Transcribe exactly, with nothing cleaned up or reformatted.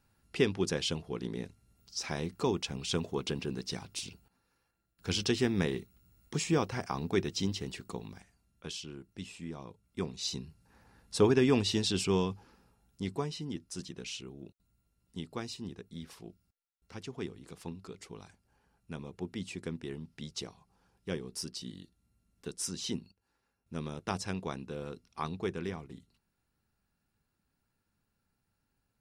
遍布在生活里面，才构成生活真正的价值。可是这些美不需要太昂贵的金钱去购买，而是必须要用心。所谓的用心是说，你关心你自己的食物，你关心你的衣服，它就会有一个风格出来，那么不必去跟别人比较，要有自己的自信。那么大餐馆的昂贵的料理，